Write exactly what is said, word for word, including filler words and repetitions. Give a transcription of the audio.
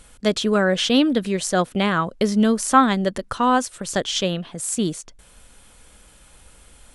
That you are ashamed of yourself now is no sign that the cause for such shame has ceased.